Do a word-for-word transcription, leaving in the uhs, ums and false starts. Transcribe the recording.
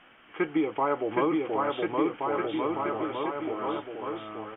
could be a viable mode for us.